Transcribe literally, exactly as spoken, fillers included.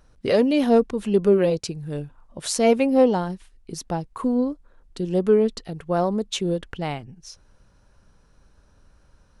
The only hope of liberating her, of saving her life, is by cool, deliberate, and well-matured plans.